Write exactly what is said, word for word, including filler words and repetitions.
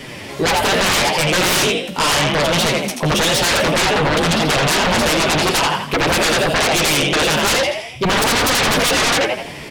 Las zonas en Bali, pues no sé, como suele ser acostumbrado, como muchos en Bogotá, como se llama Camila, que por ejemplo se hace aquí en Los Ángeles, y me gusta mucho que